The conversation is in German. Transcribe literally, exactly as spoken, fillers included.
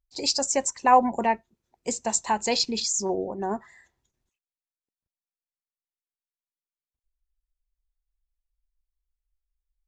ich das jetzt glauben oder ist das tatsächlich so, ne?